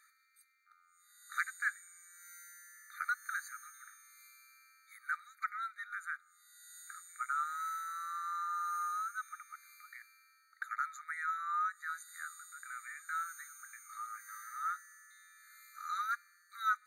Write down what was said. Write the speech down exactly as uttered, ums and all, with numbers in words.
படுத்தது பணத்துல சிரமப்படும் என்னமோ பண்ணணும் தெரியல சார். நான் படாத படுபட்டு இருக்கேன். கடன் சுமையா ஜாஸ்தியா இருந்துட்டு இருக்கிற வேண்டாத தெய்வம் இல்லை. ஆனா ஆத்மா